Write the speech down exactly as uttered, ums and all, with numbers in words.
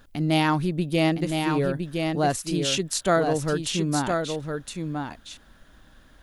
And now he began to fear lest he should startle her too much.